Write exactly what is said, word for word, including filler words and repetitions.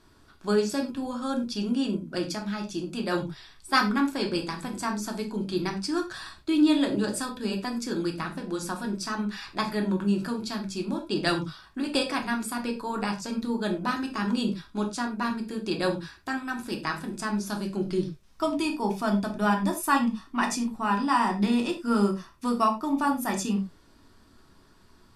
với doanh thu hơn chín nghìn bảy trăm hai mươi chín tỷ đồng, giảm năm phẩy bảy mươi tám phần trăm so với cùng kỳ năm trước. Tuy nhiên, lợi nhuận sau thuế tăng trưởng mười tám phẩy bốn mươi sáu phần trăm, đạt gần một nghìn không trăm chín mươi mốt tỷ đồng. Lũy kế cả năm, Sapeco đạt doanh thu gần ba mươi tám nghìn một trăm ba mươi tư tỷ đồng, tăng năm phẩy tám phần trăm so với cùng kỳ. Công ty cổ phần Tập đoàn Đất Xanh, mã chứng khoán là đê ích giê, vừa có công văn giải trình